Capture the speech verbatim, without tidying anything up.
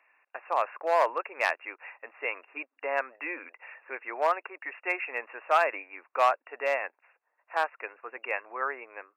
I saw a squaw looking at you and saying, "Heat damn dude." So if you want to keep your station in society, you've got to dance. Haskins was again worrying them.